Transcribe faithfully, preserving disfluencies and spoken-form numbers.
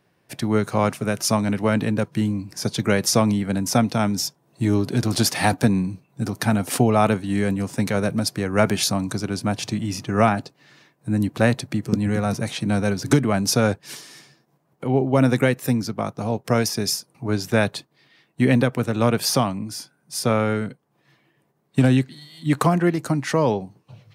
to work hard for that song and it won't end up being such a great song even. And sometimes you'll it'll just happen. It'll kind of fall out of you and you'll think, oh, that must be a rubbish song because it was much too easy to write. And then you play it to people and you realize, actually, no, that was a good one. So one of the great things about the whole process was that you end up with a lot of songs. So, you know, you you can't really control